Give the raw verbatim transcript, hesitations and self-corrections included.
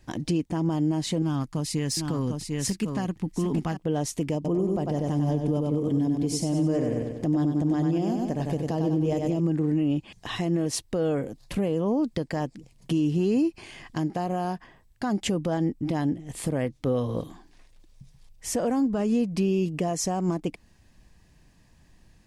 di Taman Nasional Kosciuszko sekitar pukul empat belas tiga puluh pada tanggal dua puluh enam Desember. Teman-temannya terakhir kali melihatnya menuruni Hainspur Trail dekat Gihee antara Kanchoban dan Thredbo. Seorang bayi di Gaza mati